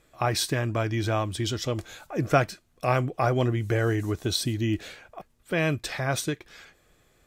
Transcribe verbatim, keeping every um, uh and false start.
I stand by these albums. These are some, in fact, I'm, I want to be buried with this C D. Fantastic.